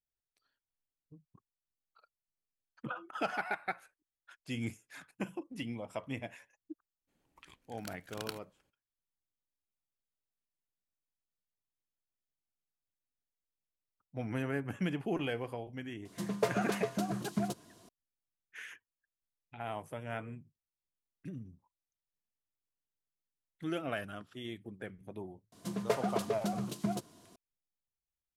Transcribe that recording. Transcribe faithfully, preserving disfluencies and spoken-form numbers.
จริงจริงเหรอครับเนี่ยโอ้ my god ผมไม่ไม่ไม่ไม่จะพูดเลยว่าเขาไม่ดีอ้าวซะงั้นเรื่องอะไรนะที่คุณเต็มเขาดูแล้วเขาฟังได้